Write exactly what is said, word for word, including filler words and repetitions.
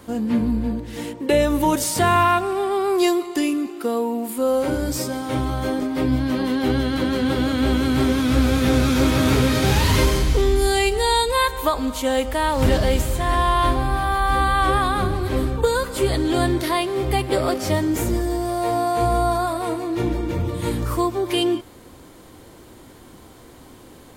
Đêm vụt sáng những tình cầu vỡ gian. Người ngơ ngác vọng trời cao đợi sáng, bước chuyện luân thánh cách đỗ trần dương. Khúc kinh